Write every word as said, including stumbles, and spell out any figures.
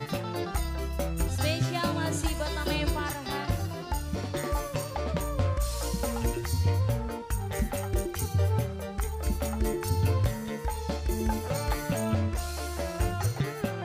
Spesial masih buat namanya Farhan.